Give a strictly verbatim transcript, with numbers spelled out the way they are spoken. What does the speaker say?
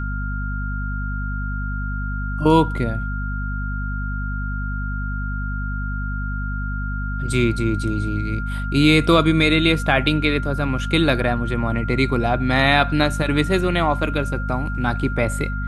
Okay. जी जी जी जी जी, ये तो अभी मेरे लिए स्टार्टिंग के लिए थोड़ा सा मुश्किल लग रहा है मुझे, मॉनेटरी कोलैब। मैं अपना सर्विसेज उन्हें ऑफर कर सकता हूँ, ना कि पैसे।